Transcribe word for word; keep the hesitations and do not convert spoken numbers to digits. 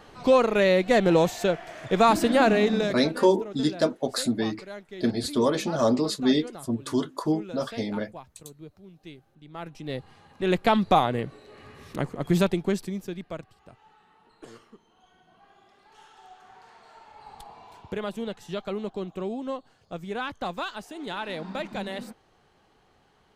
corre Gemelos e va a segnare il... Renko liegt am Ochsenweg, dem historischen Handelsweg von Turku nach Heme. Due punti di margine nelle campane acquistate in questo inizio di partita. Prima Sunak si gioca l'uno contro uno, la virata va a segnare un bel canestro.